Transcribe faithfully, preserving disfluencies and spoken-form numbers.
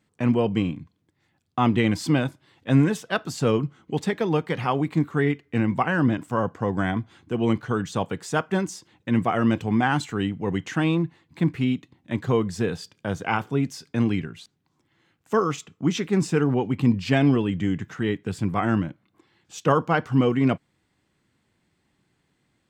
and well-being. I'm Dana Smith, and in this episode, we'll take a look at how we can create an environment for our program that will encourage self-acceptance and environmental mastery where we train, compete, and coexist as athletes and leaders. First, we should consider what we can generally do to create this environment. Start by promoting a